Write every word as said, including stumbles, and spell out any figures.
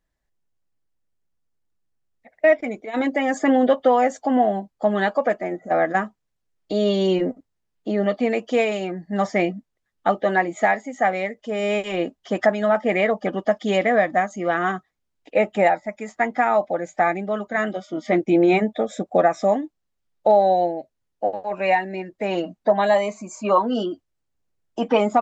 Que definitivamente en este mundo todo es como, como una competencia, ¿verdad? Y, y uno tiene que, no sé, autoanalizarse y saber qué, qué camino va a querer o qué ruta quiere, ¿verdad? Si va a eh, quedarse aquí estancado por estar involucrando sus sentimientos, su corazón, o, o realmente toma la decisión y, y piensa